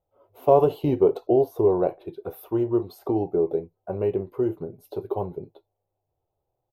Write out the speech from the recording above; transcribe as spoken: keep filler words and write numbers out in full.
Father Hubert also erected a three-room school building and made improvements to the convent.